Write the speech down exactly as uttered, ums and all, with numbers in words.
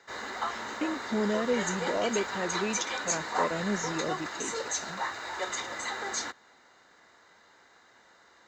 این هنر زیبا به تدریج طرفداران زیادی پیدا کرد.